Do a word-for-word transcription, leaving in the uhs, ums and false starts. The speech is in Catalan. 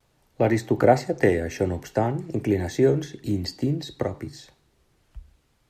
L'aristocràcia té, això no obstant, inclinacions i instints propis.